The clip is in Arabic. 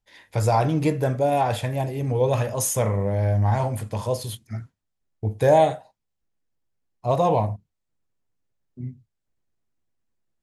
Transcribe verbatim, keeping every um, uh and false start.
فزعلانين جدا بقى عشان يعني ايه الموضوع ده هيأثر آه، معاهم في التخصص بتاع- وبتاع. اه طبعا.